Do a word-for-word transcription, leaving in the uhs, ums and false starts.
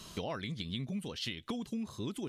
九二零影音工作室沟通合作